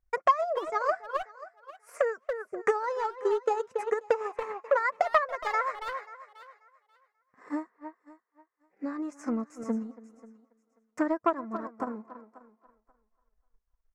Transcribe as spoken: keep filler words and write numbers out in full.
たいんでしょ。すっごい大きいケーキ作って待ってたんだから。え、何その包み、誰からもらったの？